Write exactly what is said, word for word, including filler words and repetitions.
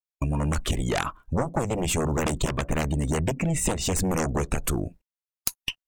muno makiria gũkũ ithimi cia ũrugarĩ ikĩambatĩra nginyagia degree Celsius mĩrongo ĩtatũ.